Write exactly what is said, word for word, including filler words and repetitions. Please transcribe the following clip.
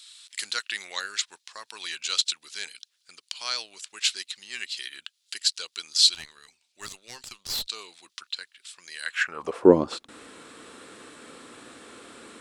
Conducting wires were properly adjusted within it, and the pile with which they communicated fixed up in the sitting room, where the warmth of the stove would protect it from the action of the frost.